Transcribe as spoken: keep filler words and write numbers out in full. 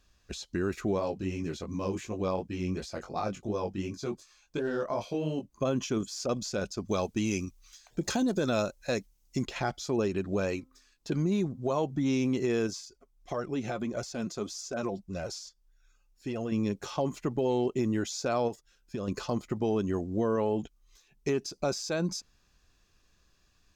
There's spiritual well-being, there's emotional well-being, there's psychological well-being. So there are a whole bunch of subsets of well-being, but kind of in a, a encapsulated way. To me, well-being is partly having a sense of settledness, feeling comfortable in yourself, feeling comfortable in your world. It's a sense